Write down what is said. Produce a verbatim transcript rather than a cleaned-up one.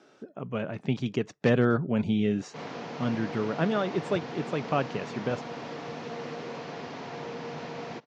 but I think he gets better when he is under duress. I mean, like, it's like it's like podcasts. Your best.